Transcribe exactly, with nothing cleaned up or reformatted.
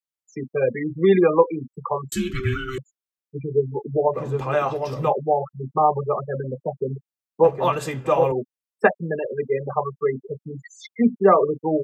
superb. He was really unlucky to concede because of one, because of one, not one, because his man was on him in the second. But honestly, Darnold, second minute of the game, they have a free kick, he scooted out of the goal.